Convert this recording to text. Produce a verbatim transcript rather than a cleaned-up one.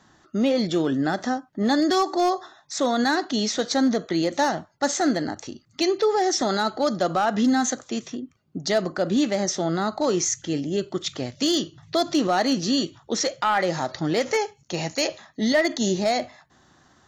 Mail जोल न था। नंदो को सोना की स्वच्छंद प्रियता पसंद न थी, किंतु वह सोना को दबा भी ना सकती थी। जब कभी वह सोना को इसके लिए कुछ कहती तो तिवारी जी उसे आड़े हाथों लेते, कहते लड़की है